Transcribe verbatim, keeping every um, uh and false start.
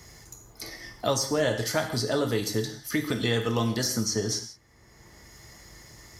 Elsewhere, the track was elevated, frequently over long distances.